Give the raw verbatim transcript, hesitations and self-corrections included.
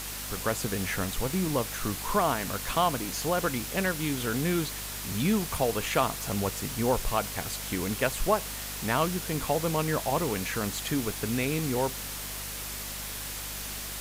Progressive Insurance. Whether you love true crime or comedy, celebrity interviews or news, you call the shots on what's in your podcast queue. And guess what? Now you can call them on your auto insurance too with the name your